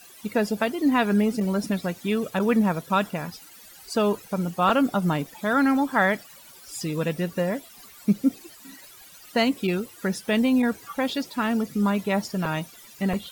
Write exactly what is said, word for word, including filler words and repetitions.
Because if I didn't have amazing listeners like you, I wouldn't have a podcast. So from the bottom of my paranormal heart, see what I did there? Thank you for spending your precious time with my guest and I, and a